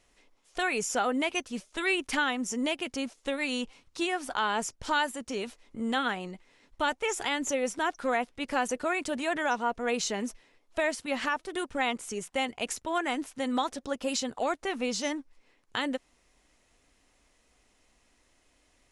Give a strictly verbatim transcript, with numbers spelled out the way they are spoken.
three. So negative three times negative three gives us positive nine. But this answer is not correct because according to the order of operations, first we have to do parentheses, then exponents, then multiplication or division, and